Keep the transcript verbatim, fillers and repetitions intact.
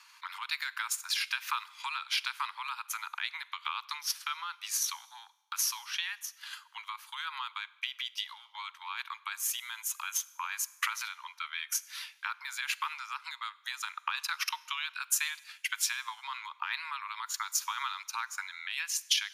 Mein heutiger Gast ist Stefan Holler. Stefan Holler hat seine eigene Beratungsfirma, die Soho Associates, und war früher mal bei B B D O Worldwide und bei Siemens als Vice President unterwegs. Er hat mir sehr spannende Sachen über, wie er seinen Alltag strukturiert erzählt, speziell warum man nur einmal oder maximal zweimal am Tag seine Mails checkt